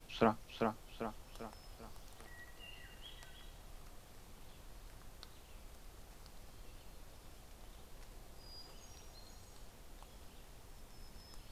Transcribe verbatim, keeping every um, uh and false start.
بسرعة بسرعة بسرعة بسرعة بسرعة.